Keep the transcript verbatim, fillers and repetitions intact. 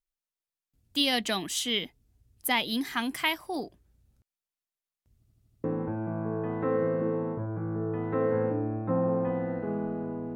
第二种是在银行开户。